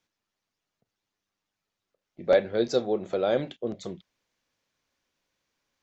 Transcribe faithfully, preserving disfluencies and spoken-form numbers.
Die beiden Hölzer wurden verleimt und zum